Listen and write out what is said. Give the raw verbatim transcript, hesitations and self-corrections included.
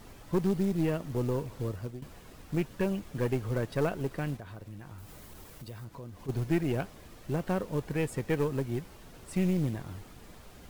ᱦᱩᱫᱦᱩᱫᱤ ᱨᱮᱭᱟᱜ ᱵᱚᱞᱚ ᱦᱚᱨ ᱦᱟᱹᱵᱤᱡ ᱢᱤᱫᱴᱟᱝ ᱜᱟᱹᱰᱤ ᱜᱷᱚᱲᱟ ᱪᱟᱞᱟᱜ ᱞᱮᱠᱟᱱ ᱰᱟᱦᱟᱨ ᱢᱮᱱᱟᱜᱼᱟ, ᱡᱟᱦᱟᱸ ᱠᱷᱚᱱ ᱦᱩᱫᱦᱩᱫᱤ ᱨᱮᱭᱟᱜ ᱞᱟᱛᱟᱨ ᱚᱛᱨᱮ ᱥᱮᱴᱮᱨᱚᱜ ᱞᱟᱹᱜᱤᱫ ᱥᱤᱬᱤ ᱢᱮᱱᱟᱜᱼᱟ ᱾